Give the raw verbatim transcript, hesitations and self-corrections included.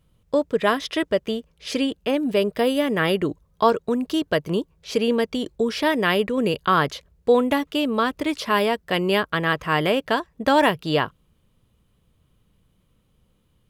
उप राष्ट्रपति श्री एम वेंकैया नायडू और उनकी पत्नी श्रीमती उषा नायडू ने आज पोंडा के मातृछाया कन्या अनाथालय का दौरा किया।